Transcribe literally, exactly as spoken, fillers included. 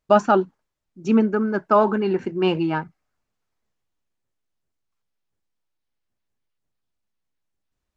بصل. دي من ضمن الطواجن اللي في دماغي يعني.